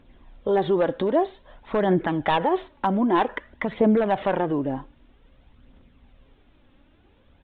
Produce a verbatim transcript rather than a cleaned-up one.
Les obertures foren tancades amb un arc que sembla de ferradura.